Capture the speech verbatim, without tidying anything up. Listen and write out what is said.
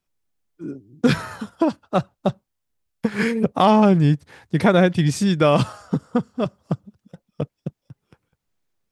啊，你你看的还挺细的。